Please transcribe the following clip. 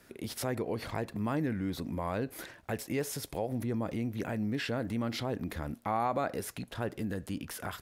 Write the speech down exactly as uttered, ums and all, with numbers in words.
Ich zeige euch halt meine Lösung mal. Als erstes brauchen wir mal irgendwie einen Mischer, den man schalten kann. Aber es gibt halt in der D X acht